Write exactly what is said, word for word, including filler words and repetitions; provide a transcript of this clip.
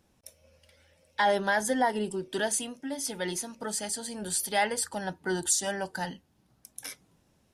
Además de la agricultura simple, se realizan procesos industriales con la producción local.